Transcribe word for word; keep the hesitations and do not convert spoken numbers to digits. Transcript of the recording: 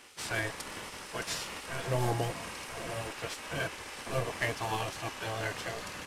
say what's uh, normal. Uh, just uh, a little paint, a lot of stuff down there too.